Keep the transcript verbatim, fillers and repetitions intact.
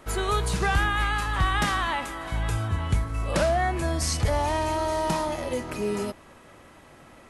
to try when the static clears.